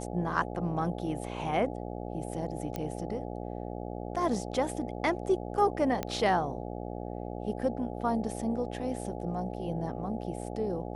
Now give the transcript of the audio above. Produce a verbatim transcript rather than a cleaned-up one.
"That's not the monkey's head," he said as he tasted it. "That is just an empty coconut shell." He couldn't find a single trace of the monkey in that monkey stew.